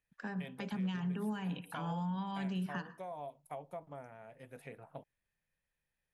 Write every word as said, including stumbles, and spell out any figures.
ก็เอนเตไปทำงานอร์เทนนิดนึงด้วยอ๋เขาออ่าดีค่ะเขาก็เขาก็มาเอนเตอร์เทนเรา